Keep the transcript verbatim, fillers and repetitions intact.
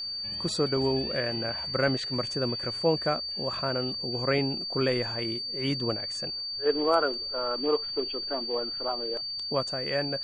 kusoo dhawow barnaamijka martida mikrofoonka waxaanan ugu horeyn ku leeyahay ciid wanaagsan. ciid mubaarak meel kastoo joogtaanba waan salaamaya. waa tahay